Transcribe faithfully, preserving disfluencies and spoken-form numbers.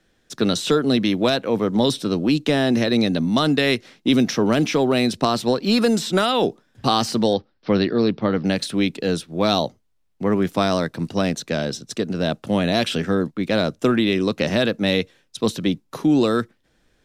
It's going to certainly be wet over most of the weekend, heading into Monday. Even torrential rains possible, even snow possible for the early part of next week as well. Where do we file our complaints, guys? It's getting to that point. I actually heard we got a thirty-day look ahead at May. It's supposed to be cooler.